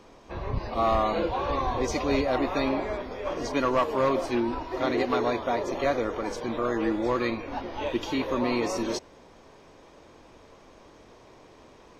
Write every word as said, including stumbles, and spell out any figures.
Um, basically, everything has been a rough road to kind of get my life back together, but it's been very rewarding. The key for me is to just